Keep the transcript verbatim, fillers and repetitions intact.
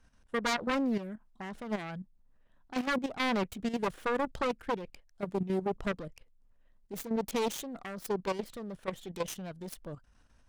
For about one year, off and on, I had the honor to be the photoplay critic of the New Republic. This invitation also based on the first edition of this book.